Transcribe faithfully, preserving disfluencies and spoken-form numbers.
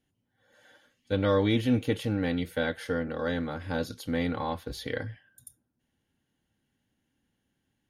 The Norwegian kitchen manufacturer Norema has its main office here.